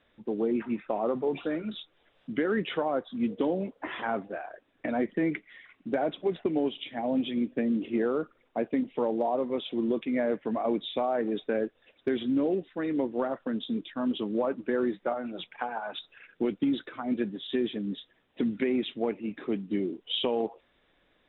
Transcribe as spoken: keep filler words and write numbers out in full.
the way he thought about things. Barry Trotz, you don't have that. And I think that's what's the most challenging thing here. I think for a lot of us who are looking at it from outside is that there's no frame of reference in terms of what Barry's done in his past with these kinds of decisions to base what he could do. So